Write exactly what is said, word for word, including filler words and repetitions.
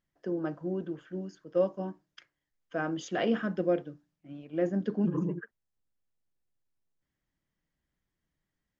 ومجهود وفلوس وطاقة، فمش لأي حد برضه، يعني لازم تكون في سن.